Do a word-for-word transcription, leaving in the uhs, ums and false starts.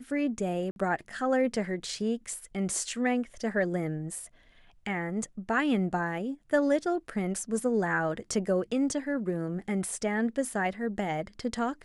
Every day brought color to her cheeks and strength to her limbs, and by and by the little prince was allowed to go into her room and stand beside her bed to talk